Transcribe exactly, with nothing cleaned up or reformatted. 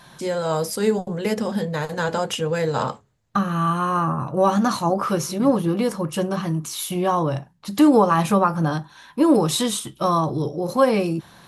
接了，所以我们猎头很难拿到职位了。啊，哇，那好可惜，因为我觉得猎头真的很需要诶。就对我来说吧，可能因为我是是呃，我我会。